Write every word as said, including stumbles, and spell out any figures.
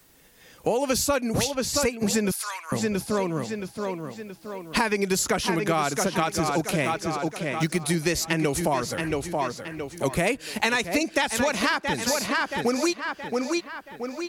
All of a sudden, all of a sudden Satan's in the throne room. He's in the throne room. He's in the throne room. He's in the throne room. Having a discussion with God. And God says, "Okay, God says, okay, you could do this and no farther, and no farther." Okay? And I think that's what happens. What happens when we when we when we